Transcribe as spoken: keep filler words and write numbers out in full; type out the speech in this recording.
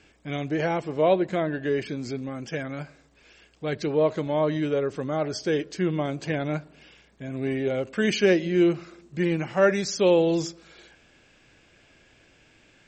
And on behalf of all the congregations in Montana, I'd like to welcome all you that are from out of state to Montana. And we uh, appreciate you being hearty souls